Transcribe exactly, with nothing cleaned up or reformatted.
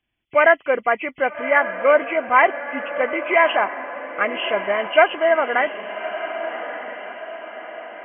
परत करपाची प्रक्रिया गरजे भायर किचकटीची आसा आनी सगळ्यांचोच वेळ वगडायता.